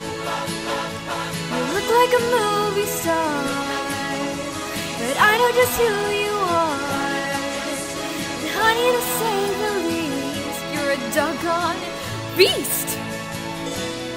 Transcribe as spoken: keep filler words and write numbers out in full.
You look like a movie star, but I know just who you are. And honey, to say the least, you're a doggone beast.